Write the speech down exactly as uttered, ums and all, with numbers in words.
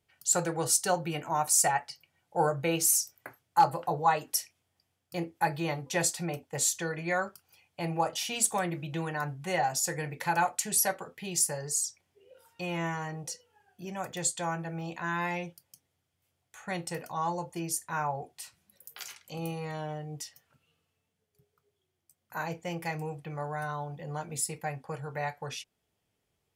So there will still be an offset or a base of a white, in, again, just to make this sturdier. And what she's going to be doing on this, they're going to be cut out two separate pieces. And, you know, it just dawned on me, I printed all of these out. And I think I moved them around. And let me see if I can put her back where she